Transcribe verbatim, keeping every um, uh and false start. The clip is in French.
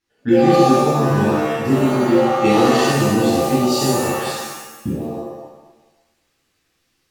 Le but est de promouvoir, développer et enrichir la musique phénicienne corse.